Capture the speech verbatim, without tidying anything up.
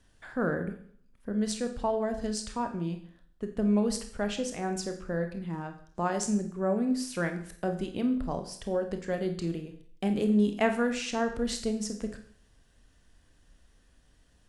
heard, for Mister Polwarth has taught me that the most precious answer prayer can have lies in the growing strength of the impulse toward the dreaded duty, and in the ever sharper stings of the